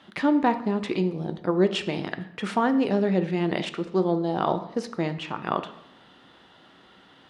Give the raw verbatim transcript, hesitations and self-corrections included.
come back now to England, a rich man, to find the other had vanished with little Nell, his grandchild.